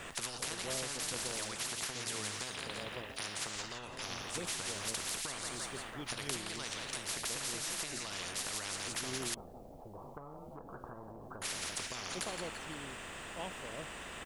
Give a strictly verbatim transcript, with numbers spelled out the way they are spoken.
The volcanic area in which the trees are embedded, and from the lower part of which they must have sprung, have accumulated significantly thin layers around the top. If I were to offer